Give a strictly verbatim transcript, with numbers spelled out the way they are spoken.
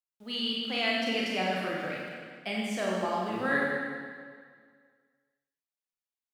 We planned to get together for a drink, and so while we were